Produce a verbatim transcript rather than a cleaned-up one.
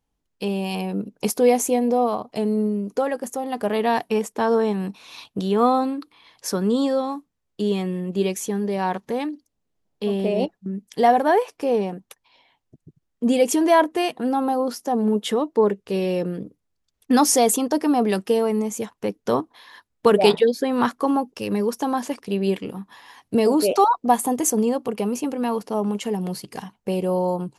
Em, estoy haciendo, en todo lo que he estado en la carrera, he estado en guión, sonido y en dirección de arte. Eh, Ok. la verdad es que dirección de arte no me gusta mucho porque, mm, no sé, siento que me bloqueo en ese aspecto porque Ya. yo soy más como que me gusta más escribirlo. Me Ok. gustó bastante sonido porque a mí siempre me ha gustado mucho la música, pero